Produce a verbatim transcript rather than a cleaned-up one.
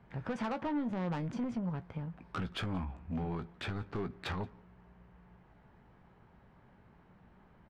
그거 작업하면서 많이 친해진 것 같아요. 그렇죠. 뭐 제가 또 작업